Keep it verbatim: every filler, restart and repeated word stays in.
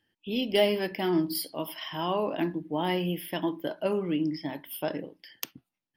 He gave accounts of how and why he felt the O-rings had failed.